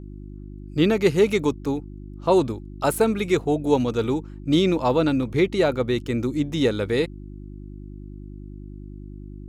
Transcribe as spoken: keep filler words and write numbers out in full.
ನಿನಗೆ ಹೇಗೆ ಗೊತ್ತು? ಹೌದು, ಅಸೆಂಬ್ಲಿಗೆ ಹೋಗುವ ಮೊದಲು ನೀನು ಅವನನ್ನು ಭೇಟಿಯಾಗಬೇಕೆಂದು ಇದ್ದಿಯಲ್ಲವೇ?